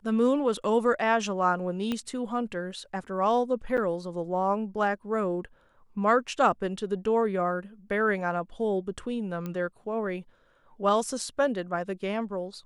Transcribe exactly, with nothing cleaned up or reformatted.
The moon was over Ajalon when these two hunters, after all the perils of the long black road, marched up into the dooryard, bearing on a pole between them their quarry, well suspended by the gambrels.